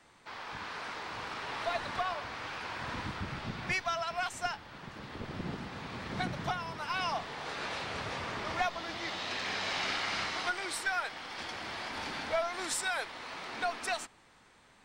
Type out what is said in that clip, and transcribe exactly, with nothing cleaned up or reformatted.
Fight the power. Viva la raza. Got the power on the hour. The rebel in you. Revolution. Revolution. No just.